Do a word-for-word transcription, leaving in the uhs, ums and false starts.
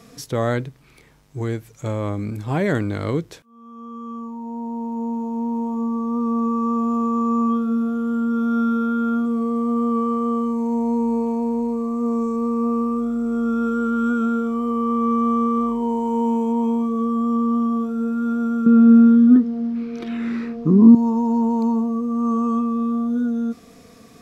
Start with a um, higher note.